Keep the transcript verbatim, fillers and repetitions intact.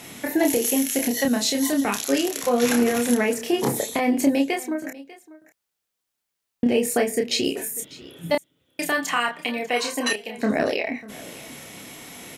Some bacon to cook the mushrooms and broccoli, boil the noodles and rice cakes, and to make this more, make this more and a slice of cheese. Then cheese on top and your veggies and bacon from earlier.